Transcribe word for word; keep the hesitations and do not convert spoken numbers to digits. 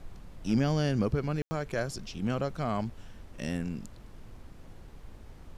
email in moped monday podcast at gmail dot com and